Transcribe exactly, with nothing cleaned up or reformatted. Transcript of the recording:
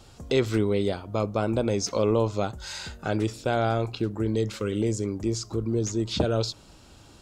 everywhere. Yeah, but Bandana is all over, and we thank you Grenade for releasing this good music. Shout out